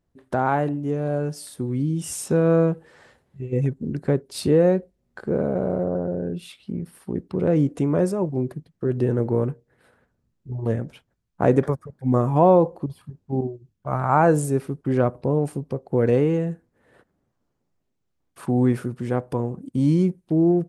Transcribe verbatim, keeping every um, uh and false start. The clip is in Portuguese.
Itália, Suíça, eh, República Tcheca, acho que foi por aí. Tem mais algum que eu tô perdendo agora, não lembro. Aí depois fui pro Marrocos, fui pro, pra Ásia, fui pro Japão, fui pra Coreia, fui, fui pro Japão. E pro